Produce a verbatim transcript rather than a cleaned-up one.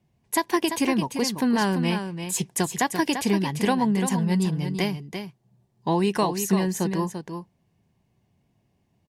짜파게티를 먹고 싶은 마음에 직접 짜파게티를 만들어 먹는 장면이 있는데 어이가 없으면서도